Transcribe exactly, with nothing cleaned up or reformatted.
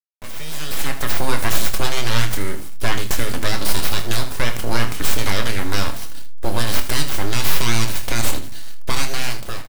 Ephesians chapter four, verses twenty-nine through thirty-two, the Bible says, "Let no corrupt word proceed out of your mouth, but what is good for no fire discussion, by man for